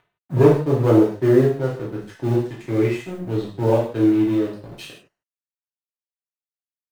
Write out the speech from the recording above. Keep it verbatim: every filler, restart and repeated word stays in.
This was when the seriousness of the school situation was brought to media attention.